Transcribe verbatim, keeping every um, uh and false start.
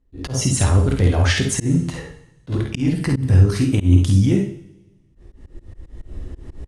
dass sie selber belastet sind durch irgendwelche Energien,